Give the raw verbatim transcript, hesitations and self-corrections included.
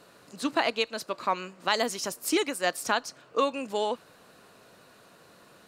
ein super Ergebnis bekommen, weil er sich das Ziel gesetzt hat, irgendwo